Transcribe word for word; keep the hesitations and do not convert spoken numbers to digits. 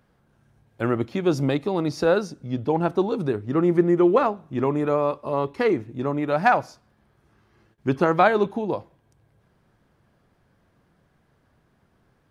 And Rebbe Akiva is makel, and he says, you don't have to live there. You don't even need a well. You don't need a, a cave. You don't need a house. V'tarvaya l'kula.